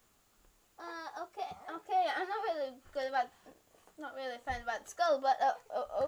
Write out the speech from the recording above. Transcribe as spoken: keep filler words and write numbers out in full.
Uh, okay, okay, I'm not really good about, not really a fan about Skull, but, uh, oh,